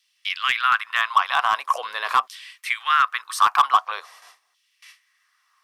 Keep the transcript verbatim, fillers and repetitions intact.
กินไล่ล่าดินแดนใหม่และอาณานิคมเนี่ยนะครับถือว่าเป็นอุตสาหกรรมหลักเลย